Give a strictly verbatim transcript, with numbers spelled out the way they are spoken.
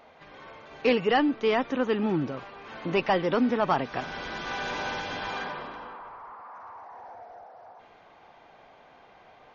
El gran teatro del mundo, de Calderón de la Barca.